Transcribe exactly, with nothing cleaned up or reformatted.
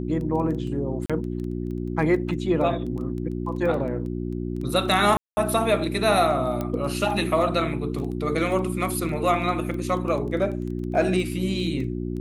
جين نوليدج وفهمت حاجات كتيره يعني خطيره يعني. بالظبط. يعني انا واحد صاحبي قبل كده رشح لي الحوار ده لما كنت كنت بكلمه برضه في نفس الموضوع ان انا ما بحبش اقرا وكده، قال لي في